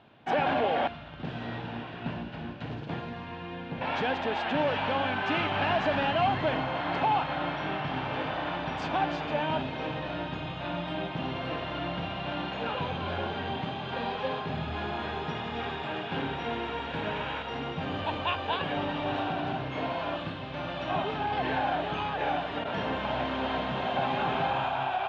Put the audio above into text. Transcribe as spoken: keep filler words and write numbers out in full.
Temple. Chester Stewart going deep, has a man open, caught, touchdown.